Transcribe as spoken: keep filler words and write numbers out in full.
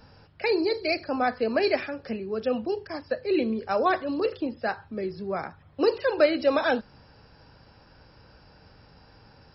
kan yadda ya kamata ya mai da hankali wajen bunkasa ilimi a wa'adin mulkinsa mai zuwa. Mun tambayi jama'an